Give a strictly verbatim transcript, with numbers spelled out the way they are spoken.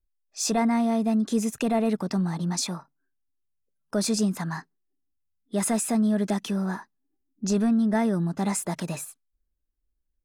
知らない間に傷つけられることもありましょう。ご主人様、優しさによる妥協は自分に害をもたらすだけです。